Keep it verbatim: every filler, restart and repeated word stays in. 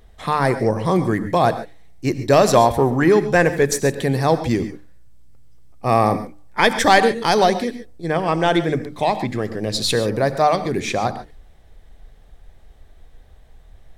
high or hungry, but it does offer real benefits that can help you. Um, I've tried it. I like it. You know, I'm not even a coffee drinker necessarily, but I thought I'll give it a shot.